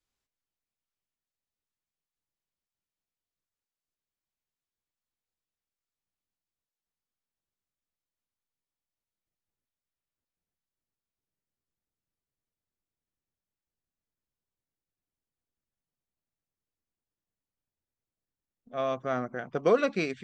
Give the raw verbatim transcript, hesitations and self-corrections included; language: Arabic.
اه فاهمك يعني. طب بقول لك ايه، في